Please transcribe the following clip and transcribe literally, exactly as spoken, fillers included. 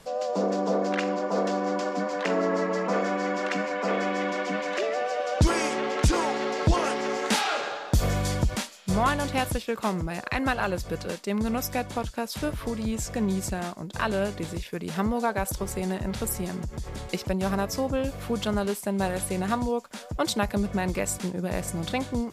Moin und herzlich willkommen bei Einmal Alles Bitte, dem Genussguide-Podcast für Foodies, Genießer und alle, die sich für die Hamburger Gastroszene interessieren. Ich bin Johanna Zobel, Foodjournalistin bei der Szene Hamburg und schnacke mit meinen Gästen über Essen und Trinken